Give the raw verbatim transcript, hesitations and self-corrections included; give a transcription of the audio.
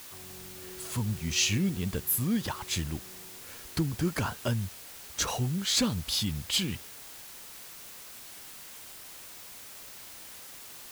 风雨十年的滋雅之路，懂得感恩，崇尚品质。